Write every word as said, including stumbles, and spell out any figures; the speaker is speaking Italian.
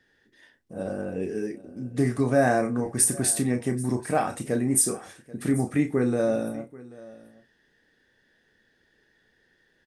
eh, del governo, queste questioni anche burocratiche. All'inizio, il primo prequel,